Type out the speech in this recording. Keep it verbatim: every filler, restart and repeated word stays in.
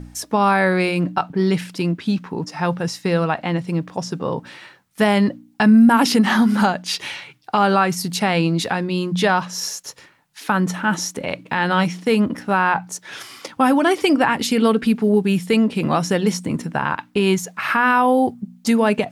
inspiring, uplifting people to help us feel like anything is possible, then imagine how much our lives would change. I mean, just fantastic. And I think that, well, what I think that actually a lot of people will be thinking whilst they're listening to that is, how do I get